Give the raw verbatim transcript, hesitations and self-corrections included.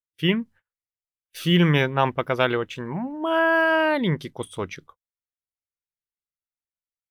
фильм. В фильме нам показали очень маленький кусочек